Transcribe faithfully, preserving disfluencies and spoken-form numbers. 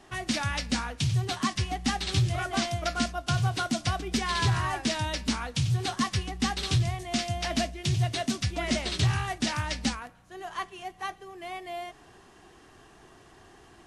Solo aquí está tu nene.